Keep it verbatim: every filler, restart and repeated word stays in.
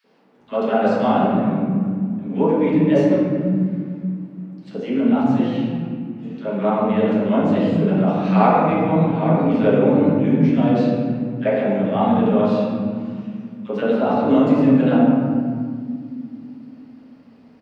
Nordrhein-Westfalen, im Ruhrgebiet in Essen, neunzehnhundertsiebenundachtzig, dann waren wir neunzehnhundertneunzig, sind dann nach Hagen gekommen, Hagen, Iserlohn, Lüdenscheid, Bergheim und Rahmede dort. Und seit achtundneunzig sind wir dann